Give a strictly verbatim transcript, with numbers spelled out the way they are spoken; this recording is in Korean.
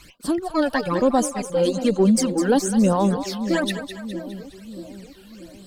상자문을 딱 열어봤을 때 이게 뭔지 몰랐으면 그냥